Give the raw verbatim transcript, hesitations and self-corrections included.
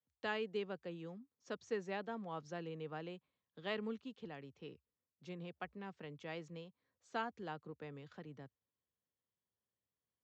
تائی دیوک ایوم سب سے زیادہ معاوضہ لینے والے غیر ملکی کھلاڑی تھے جنھیں پٹنہ فرنچائز نے سات لاکھ روپے میں خریدا۔